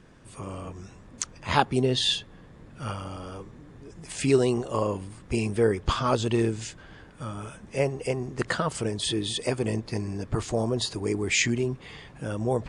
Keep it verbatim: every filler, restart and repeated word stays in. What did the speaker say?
um, happiness, uh, feeling of being very positive, uh, and, and the confidence is evident in the performance, the way we're shooting. Uh, more